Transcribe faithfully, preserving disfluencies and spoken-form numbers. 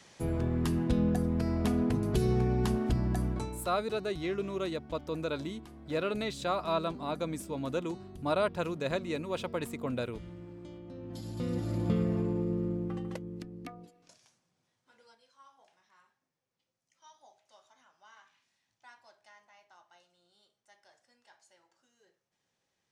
ಸಾವಿರದ ಏಳುನೂರ ಎಪ್ಪತ್ತೊಂದರಲ್ಲಿ ಎರಡನೇ ಶಾ ಆಲಂ ಆಗಮಿಸುವ ಮೊದಲು ಮರಾಠರು ದೆಹಲಿಯನ್ನು ವಶಪಡಿಸಿಕೊಂಡರು.